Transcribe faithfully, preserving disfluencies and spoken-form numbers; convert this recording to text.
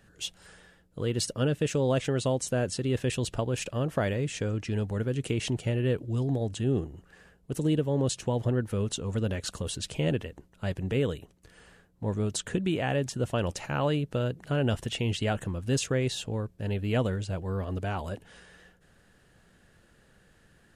The latest unofficial election results that city officials published on Friday show Juneau Board of Education candidate Will Muldoon with a lead of almost twelve hundred votes over the next closest candidate, Ivan Bailey. More votes could be added to the final tally, but not enough to change the outcome of this race or any of the others that were on the ballot.